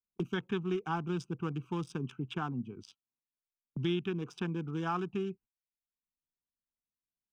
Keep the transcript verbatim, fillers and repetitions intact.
effectively address the twenty-first century challenges, be it in extended reality,